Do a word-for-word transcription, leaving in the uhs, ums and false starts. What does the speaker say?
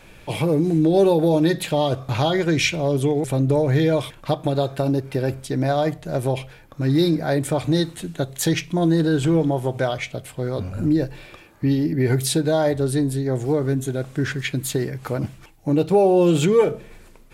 Moder war net grad hagrig, also van daher hat man dat dann net direkt gemerkt, einfach man ging einfach net, dat zecht man net so, man verbergt dat früher mhm. mir. Wie, wie höchst sie da, da sind sie ja froh, wenn sie das Büschelchen sehen können. Und das war so,